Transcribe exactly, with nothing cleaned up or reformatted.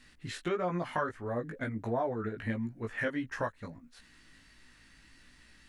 He stood on the hearthrug and glowered at him with heavy truculence.